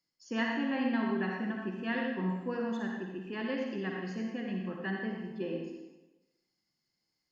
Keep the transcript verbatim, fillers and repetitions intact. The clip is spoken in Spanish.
Se hace la inauguración oficial con fuegos artificiales y la presencia de importantes D Js.